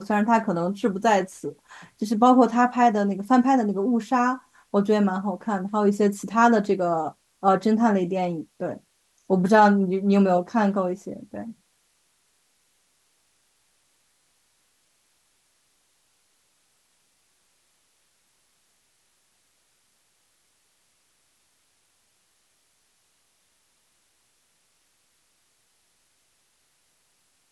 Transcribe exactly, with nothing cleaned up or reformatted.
虽然他可能志不在此，就是包括他拍的那个翻拍的那个《误杀》，我觉得也蛮好看的，还有一些其他的这个呃侦探类电影。对，我不知道你你有没有看过一些？对。